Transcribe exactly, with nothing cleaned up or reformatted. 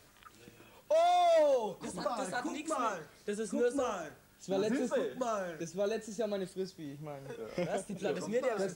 Oh, das guck hat, mal, das hat guck mal. Mit. Das ist guck nur so. Mal. Das war, letztes, guck mal. Das war letztes Jahr meine Frisbee, ich meine. Was? Die Platte ist mir der.